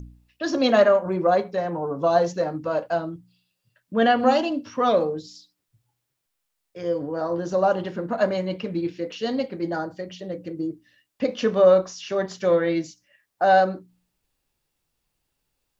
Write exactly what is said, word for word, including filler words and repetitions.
Doesn't mean I don't rewrite them or revise them, but um, when I'm writing prose, it, well, there's a lot of different, I mean, it can be fiction, it can be nonfiction, it can be picture books, short stories. Um,